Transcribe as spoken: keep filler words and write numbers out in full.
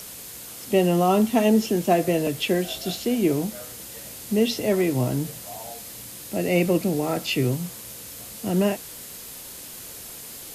It's been a long time since I've been at church to see you. Miss everyone, but able to watch you. I'm not